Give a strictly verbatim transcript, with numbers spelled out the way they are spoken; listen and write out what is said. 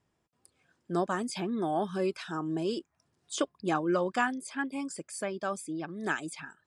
老闆請我去潭尾竹油路間餐廳食西多士飲奶茶